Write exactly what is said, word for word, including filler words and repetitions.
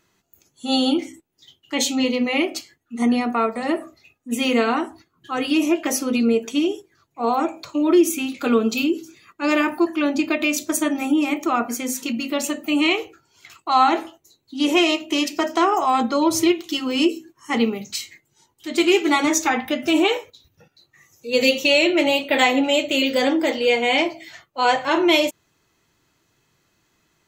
हींग, कश्मीरी मिर्च, धनिया पाउडर, ज़ीरा और ये है कसूरी मेथी और थोड़ी सी कलौंजी। अगर आपको कलौंजी का टेस्ट पसंद नहीं है तो आप इसे स्किप भी कर सकते हैं। और ये है एक तेज पत्ता और दो स्लिट की हुई हरी मिर्च। तो चलिए बनाना स्टार्ट करते हैं। ये देखिए मैंने कढ़ाई में तेल गरम कर लिया है और अब मैं